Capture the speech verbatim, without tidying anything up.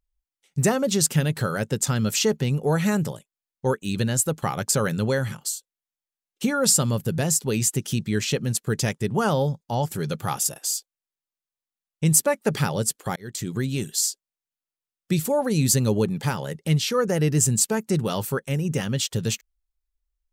Damages can occur at the time of shipping or handling, or even as the products are in the warehouse. Here are some of the best ways to keep your shipments protected well all through the process. Inspect the pallets prior to reuse. Before reusing a wooden pallet, ensure that it is inspected well for any damage to the structure.